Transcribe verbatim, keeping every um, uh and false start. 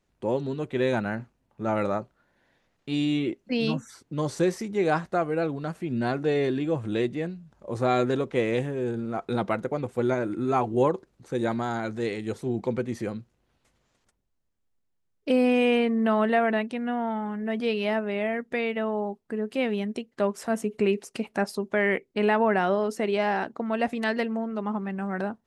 Todo el mundo quiere ganar, la verdad. Y no, Sí. s- no sé si llegaste a ver alguna final de League of Legends, o sea, de lo que es eh, la, la parte cuando fue la, la World, se llama de ellos su competición. Eh, no, la verdad que no, no llegué a ver, pero creo que vi en TikToks así clips que está súper elaborado. Sería como la final del mundo, más o menos, ¿verdad?